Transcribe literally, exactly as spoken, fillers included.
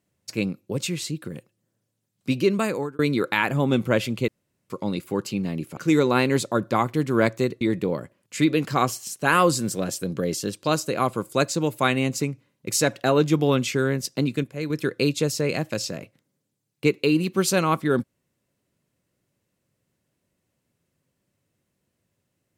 asking, what's your secret? Begin by ordering your at-home impression kit for only fourteen ninety-five dollars. Clear aligners are doctor-directed to your door. Treatment costs thousands less than braces, plus they offer flexible financing, accept eligible insurance, and you can pay with your H S A F S A. Get eighty percent off your